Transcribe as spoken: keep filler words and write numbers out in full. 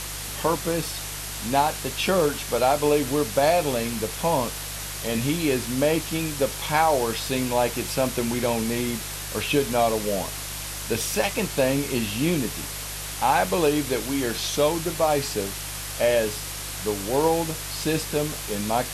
purpose, not the church, but I believe we're battling the punk, and he is making the power seem like it's something we don't need or should not have want. The second thing is unity. I believe that we are so divisive as the world system, in my